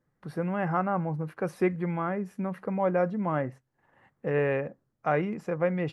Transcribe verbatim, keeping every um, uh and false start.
Pra você não errar na mão, senão fica seco demais, senão fica molhado demais. É, aí você vai mexer.